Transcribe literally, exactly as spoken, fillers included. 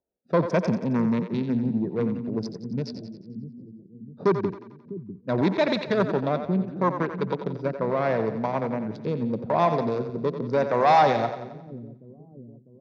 Folks, that's an intermediate range ballistic missile. Could be. Now, we've got to be careful not to interpret the book of Zechariah with modern understanding. The problem is the book of Zechariah